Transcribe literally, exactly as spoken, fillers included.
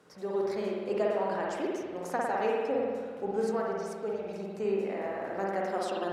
de retrait également gratuite. Donc ça, ça répond aux besoins de disponibilité euh, vingt-quatre heures sur vingt-quatre.